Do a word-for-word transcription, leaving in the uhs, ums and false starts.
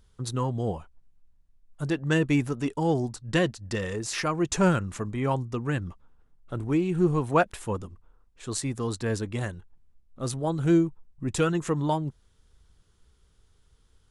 and no more. And it may be that the old dead days shall return from beyond the rim, and we who have wept for them shall see those days again, as one who, returning from long